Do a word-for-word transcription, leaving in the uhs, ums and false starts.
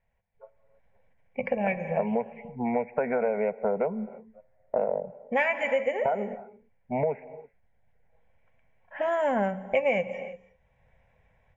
Ne kadar güzel. Muş, Muş'ta görev yapıyorum. Ee, Nerede dediniz? Ben Muş. Ha, evet.